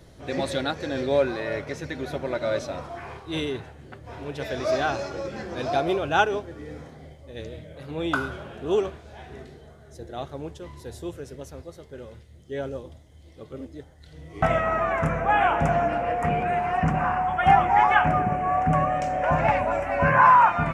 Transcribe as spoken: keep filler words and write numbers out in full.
Te emocionaste en el gol, eh, ¿qué se te cruzó por la cabeza? Y mucha felicidad. El camino es largo, eh, es muy duro, se trabaja mucho, se sufre, se pasan cosas, pero llega lo, lo permitido.